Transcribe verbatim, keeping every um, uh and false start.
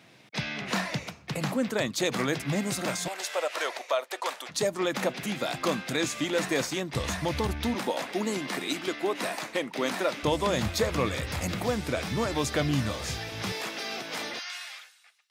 Encuentra en Chevrolet menos razones para preocuparte con tu Chevrolet Captiva, con tres filas de asientos, motor turbo, una increíble cuota. Encuentra todo en Chevrolet. Encuentra nuevos caminos.